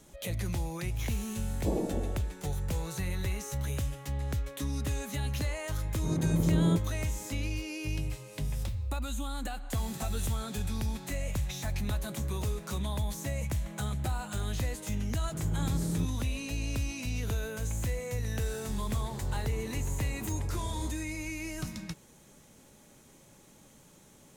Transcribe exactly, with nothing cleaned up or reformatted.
Quelques mots écrits pour poser l'esprit. Tout devient clair, tout devient précis. Pas besoin d'attendre, pas besoin de douter. Chaque matin tout peut recommencer. Un pas, un geste, une note, un sourire. C'est le moment, allez laissez-vous conduire.